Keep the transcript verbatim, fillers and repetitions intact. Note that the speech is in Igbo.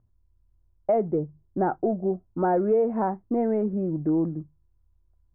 ede na ụgụ ma rie ha n'enweghị ụda olu.